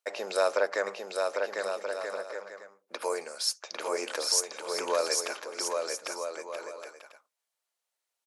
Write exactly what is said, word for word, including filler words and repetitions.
Jakým zázrakem, jakým zázrakem, zázrakem, dvojnost, dvojitost, dualita, dualita, dualita.